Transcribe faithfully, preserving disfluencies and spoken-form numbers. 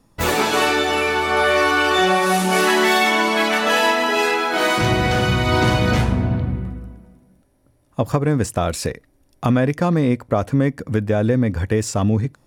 अब खबरें विस्तार से। अमेरिका में एक प्राथमिक विद्यालय में घटे सामूहिक